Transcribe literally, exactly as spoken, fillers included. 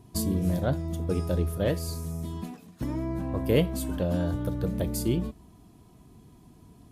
si merah. Coba kita refresh. Oke, sudah terdeteksi.